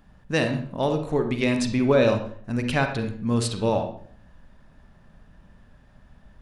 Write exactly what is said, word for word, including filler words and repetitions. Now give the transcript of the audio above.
Then all the court began to bewail, and the captain most of all.